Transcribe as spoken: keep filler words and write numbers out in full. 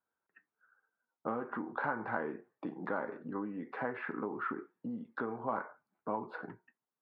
而主看台顶盖由于开始漏水，亦更换包层。